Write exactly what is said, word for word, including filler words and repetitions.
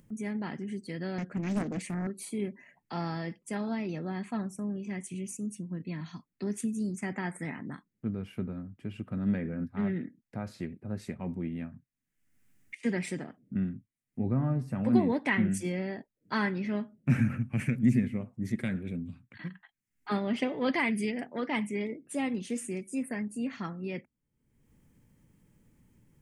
间吧，就是觉得可能有的时候去呃郊外野外放松一下，其实心情会变好，多亲近一下大自然吧。是的，是的，就是可能每个人他、嗯、他喜他的喜好不一样。是的，是的。嗯，我刚刚想问你，不过我感觉、嗯、啊，你说，你请说，你是感觉什么？啊，我说我感觉，我感觉，既然你是学计算机行业的。